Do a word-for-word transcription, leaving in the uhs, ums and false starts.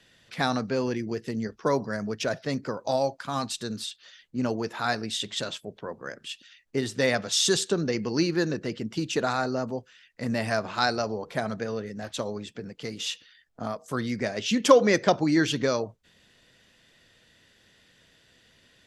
accountability within your program, which I think are all constants, you know, with highly successful programs, is they have a system they believe in that they can teach at a high level, and they have high level accountability. And that's always been the case uh, for you guys. You told me a couple years ago